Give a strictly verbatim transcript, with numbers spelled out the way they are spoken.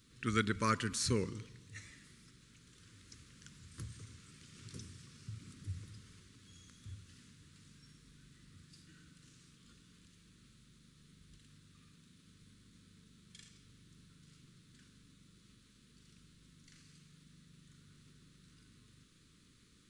to the departed soul.